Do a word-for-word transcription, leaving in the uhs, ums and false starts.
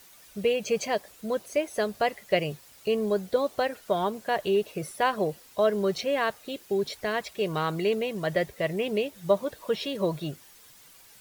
बेझिझक मुझसे संपर्क करें, इन मुद्दों पर फॉर्म का एक हिस्सा हो और मुझे आपकी पूछताछ के मामले में मदद करने में बहुत खुशी होगी।